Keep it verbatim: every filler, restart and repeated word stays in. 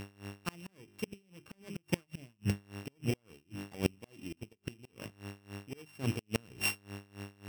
I know, sitting in a corner before him. Don't worry, I'll invite you to the Kimura. Here's something nice.